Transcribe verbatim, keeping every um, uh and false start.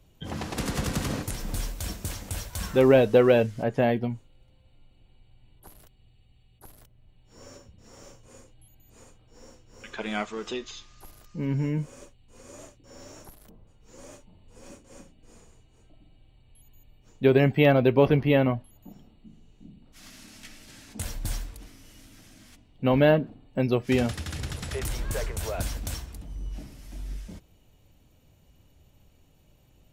They're red, they're red. I tagged them. Cutting off rotates? Mm-hmm. Yo, they're in piano. They're both in piano. Nomad and Zofia. fifteen seconds left.